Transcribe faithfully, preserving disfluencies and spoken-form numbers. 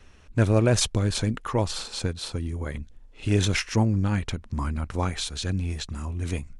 Nevertheless, by Saint Cross, said Sir Uwaine, he is a strong knight at mine advice as any is now living.